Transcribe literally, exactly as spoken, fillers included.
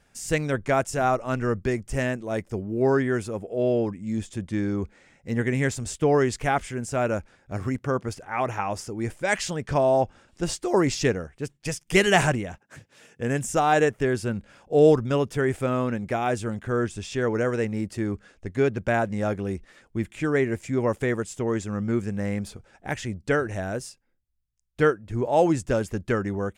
sing their guts out under a big tent like the warriors of old used to do. And you're going to hear some stories captured inside a, a repurposed outhouse that we affectionately call the story shitter. Just just get it out of you. And inside it, there's an old military phone, and guys are encouraged to share whatever they need to, the good, the bad, and the ugly. We've curated a few of our favorite stories and removed the names. Actually, Dirt has. Dirt, who always does the dirty work,